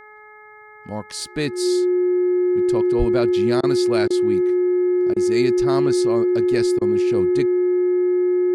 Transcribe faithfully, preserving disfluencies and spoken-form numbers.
Mark Spitz. We talked all about Giannis last week. Isaiah Thomas, a guest on the show. Dick